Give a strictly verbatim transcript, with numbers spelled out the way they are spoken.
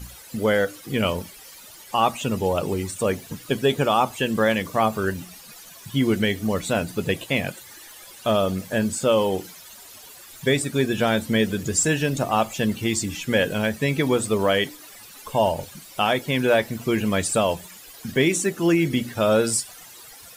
where, you know, optionable at least. Like, if they could option Brandon Crawford, he would make more sense, but they can't. Um, and so basically the Giants made the decision to option Casey Schmidt, and I think it was the right call. I came to that conclusion myself, basically because